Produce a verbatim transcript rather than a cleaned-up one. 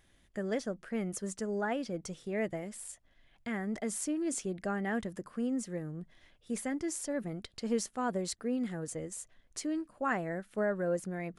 The little prince was delighted to hear this, and as soon as he had gone out of the queen's room, he sent a servant to his father's greenhouses to inquire for a rosemary